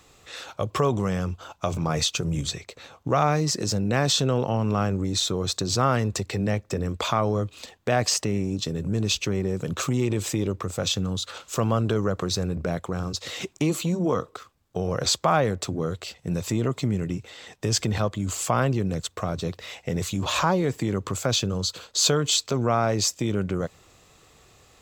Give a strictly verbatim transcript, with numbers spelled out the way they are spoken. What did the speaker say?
a program of Maestra Music. RISE is a national online resource designed to connect and empower backstage and administrative and creative theater professionals from underrepresented backgrounds. If you work or aspire to work in the theater community, this can help you find your next project. And if you hire theater professionals, search the RISE Theater Direct.